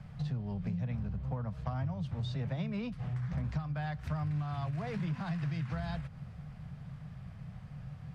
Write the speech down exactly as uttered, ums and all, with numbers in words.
Two will be heading to the quarterfinals. We'll see if Amy can come back from uh, way behind to beat Brad.